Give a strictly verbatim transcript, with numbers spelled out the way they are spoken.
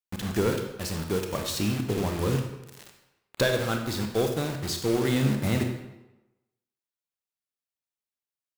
Goethe, as in Goethe by C, all one word. David Hunt is an author, historian, and